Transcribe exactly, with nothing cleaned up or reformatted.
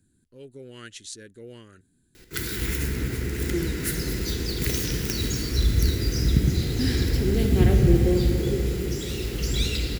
Oh, go on, she said. Go on. 정말 바라보고